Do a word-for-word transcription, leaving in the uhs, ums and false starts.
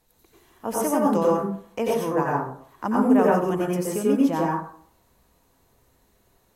El seu entorn és rural, amb un grau d'urbanització mitjà.